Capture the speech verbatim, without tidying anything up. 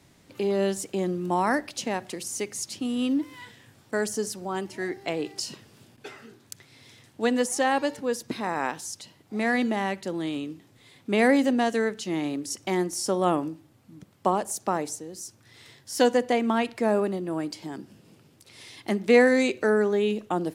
is in Mark chapter sixteen, verses one through eight. When the Sabbath was past, Mary Magdalene, Mary the mother of James, and Salome bought spices so that they might go and anoint him. And very early on the